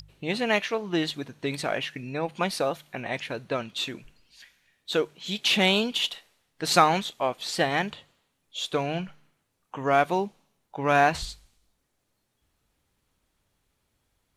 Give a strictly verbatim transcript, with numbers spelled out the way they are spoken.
Here's an actual list with the things I actually know of myself and actually done too. So he changed the sounds of sand, stone, gravel, grass,